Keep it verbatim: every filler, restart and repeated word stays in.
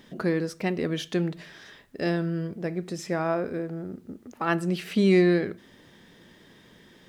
Okay, das kennt ihr bestimmt. Ähm, da gibt es ja ähm, wahnsinnig viel